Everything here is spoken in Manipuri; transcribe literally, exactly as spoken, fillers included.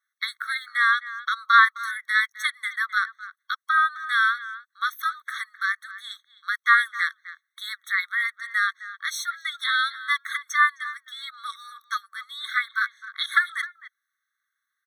ꯑꯩꯈꯣꯏꯅ ꯑꯝꯕꯥꯇꯨꯔꯗ ꯆꯠꯅꯅꯕ ꯑꯄꯥꯝꯅ ꯃꯐꯝ ꯈꯟꯕ ꯑꯗꯨꯒꯤ ꯃꯇꯥꯡꯗ ꯀꯦꯕ ꯗ꯭ꯔꯥꯏꯚꯔ ꯑꯗꯨꯅ ꯑꯁꯨꯝꯅ ꯌꯥꯝꯅ ꯈꯟꯖꯥꯟꯅꯕꯒꯤ ꯃꯑꯣꯡ ꯇꯧꯒꯅꯤ ꯍꯥꯏꯕ ꯑꯩꯍꯥꯛꯅ